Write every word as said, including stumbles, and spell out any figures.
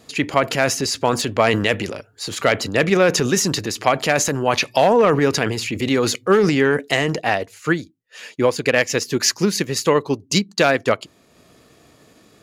History Podcast is sponsored by Nebula. Subscribe to Nebula to listen to this podcast and watch all our real-time history videos earlier and ad-free. You also get access to exclusive historical deep dive documentaries.